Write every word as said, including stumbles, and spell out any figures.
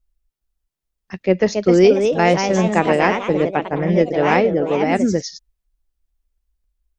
Aquest estudi va ésser encarregat pel Departament de Treball del Govern de l'Estat.